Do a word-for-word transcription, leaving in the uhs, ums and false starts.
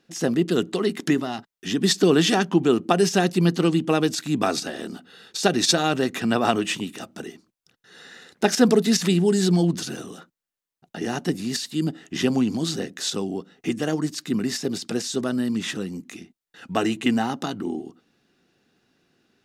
jsem vypil tolik piva, že by z toho ležáku byl padesátimetrový plavecký bazén, sady sádek na vánoční kapry. Tak jsem proti svý vůli zmoudřel. A já teď jistím, že můj mozek jsou hydraulickým listem zpresované myšlenky, balíky nápadů,